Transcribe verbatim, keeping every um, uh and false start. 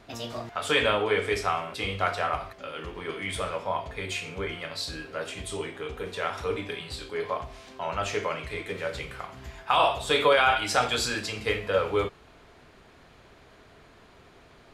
没听过啊。所以呢，我也非常建议大家啦，呃，如果有预算的话，可以请一位营养师来去做一个更加合理的饮食规划，哦，那确保你可以更加健康。好，所以各位啊，以上就是今天的 Will